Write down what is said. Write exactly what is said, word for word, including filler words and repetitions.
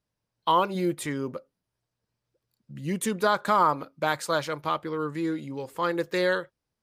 on YouTube, youtube.com backslash unpopular review. You will find it there.